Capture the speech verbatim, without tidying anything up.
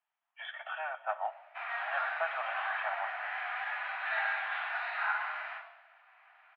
Jusque très récemment, il n'y avait pas de réfugiés en Moldavie.